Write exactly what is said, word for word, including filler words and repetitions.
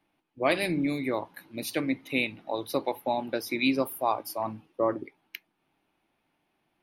While in New York, Mister Methane also performed a series of farts on Broadway.